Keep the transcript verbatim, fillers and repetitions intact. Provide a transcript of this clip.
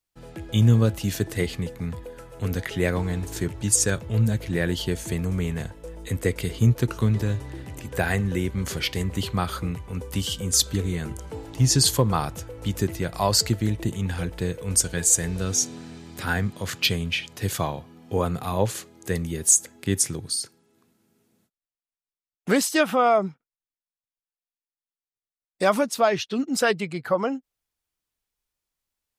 Innovative Techniken und Erklärungen für bisher unerklärliche Phänomene. Entdecke Hintergründe, die dein Leben verständlich machen und dich inspirieren. Dieses Format bietet dir ausgewählte Inhalte unseres Senders Time of Change T V. Ohren auf, denn jetzt geht's los. Wisst ihr, vor, ja, vor zwei Stunden seid ihr gekommen